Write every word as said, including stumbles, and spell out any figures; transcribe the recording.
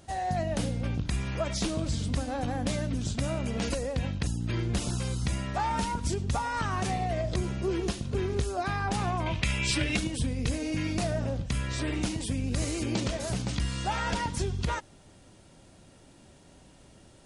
What's yours is mine and there's none of it. Oh, your body, ooh, ooh, ooh, I want strange behavior, strange behavior.